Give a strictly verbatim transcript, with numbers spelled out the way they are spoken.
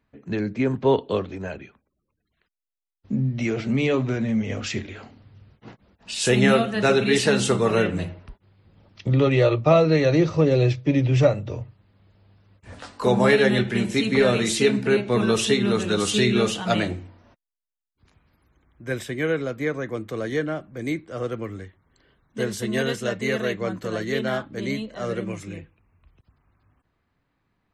del tiempo ordinario. Dios mío, ven en mi auxilio. Señor, dad prisa en socorrerme. Gloria al Padre, y al Hijo, y al Espíritu Santo. Como era en el principio, ahora y siempre, por los siglos de los siglos. Amén. Del Señor es la tierra y cuanto la llena, venid, adorémosle. Del Señor es la tierra y cuanto la llena, venid, adorémosle.